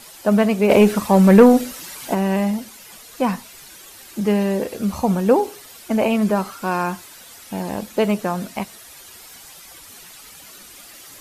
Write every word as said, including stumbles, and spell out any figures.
Dan ben ik weer even gewoon Malou. Uh, ja, de, gewoon Malou. En de ene dag uh, uh, ben ik dan echt